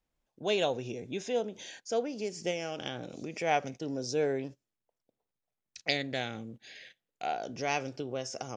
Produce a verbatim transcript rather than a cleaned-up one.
Wait over here. You feel me? So we gets down and we driving through Missouri and um uh driving through West uh,